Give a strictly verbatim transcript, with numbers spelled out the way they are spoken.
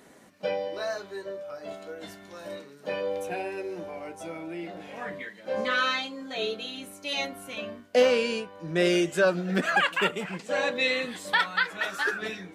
Eleven pipers playing. Ten lords are leaving. Nine ladies dancing. Eight maids of milking. Seven swans are swimming.